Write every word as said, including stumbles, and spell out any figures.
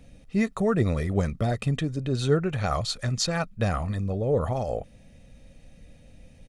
He accordingly went back into the deserted house and sat down in the lower hall.